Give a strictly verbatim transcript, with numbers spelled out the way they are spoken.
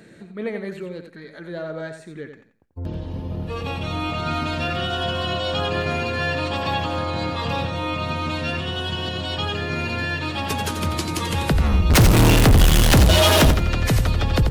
मिलेंगे next video में, तब तक के लिए अलविदा, बाय, सी यू लेटर।